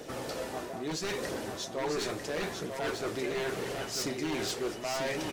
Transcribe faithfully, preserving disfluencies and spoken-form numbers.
music, stories on tape. Sometimes there'll be here C Ds with my